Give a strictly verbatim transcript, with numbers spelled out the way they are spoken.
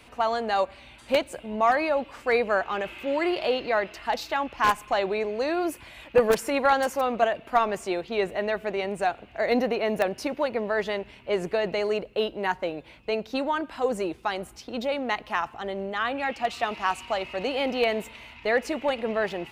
McClellan, though, hits Mario Craver on a forty-eight yard touchdown pass play. We lose the receiver on this one, but I promise you, he is in there for the end zone, or into the end zone. Two-point conversion is good. They lead eight nothing. Then Kewan Posey finds T J Metcalf on a nine yard touchdown pass play for the Indians. Their two-point conversion